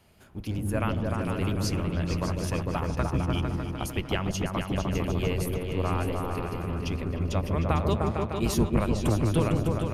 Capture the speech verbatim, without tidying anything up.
utilizzeranno delle Y le quarantasei ottanta, quindi aspettiamoci batterie strutturali, tutte le tecnologie che abbiamo già affrontato, e soprattutto